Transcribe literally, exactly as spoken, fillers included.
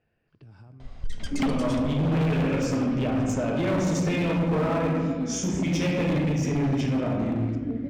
In piazza, vi è un sistema popolare sufficiente per i pensieri originali?